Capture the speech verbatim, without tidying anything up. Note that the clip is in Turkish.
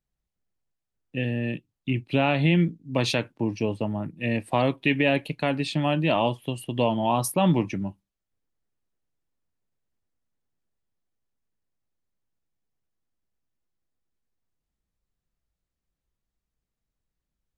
Ee, İbrahim Başak Burcu o zaman. Ee, Faruk diye bir erkek kardeşim vardı ya, Ağustos'ta doğan, o Aslan Burcu mu?